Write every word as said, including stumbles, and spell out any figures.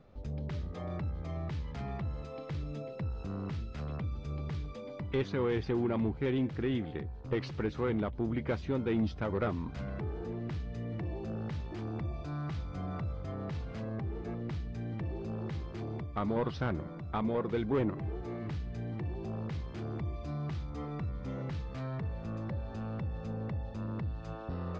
S O S una mujer increíble, expresó en la publicación de Instagram. Amor sano, amor del bueno.